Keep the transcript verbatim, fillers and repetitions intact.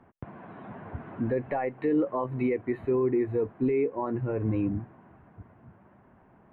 The title of the episode is a play on her name.